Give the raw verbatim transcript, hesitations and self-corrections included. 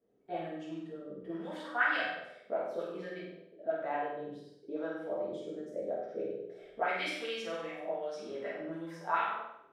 energy to, to move higher, right? So isn't it a better news even for the instruments that you are trading, right? This case, uh, we have Aussie that moves up